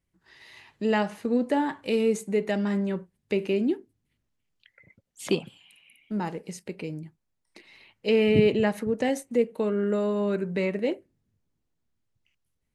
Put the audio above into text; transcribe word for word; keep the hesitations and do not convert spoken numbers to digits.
¿La fruta es de tamaño pequeño? Sí, Vale, es pequeño. Eh, ¿la fruta es de color verde?